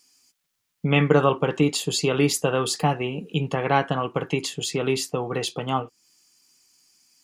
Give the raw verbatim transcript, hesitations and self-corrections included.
Membre del Partit Socialista d'Euskadi integrat en el Partit Socialista Obrer Espanyol.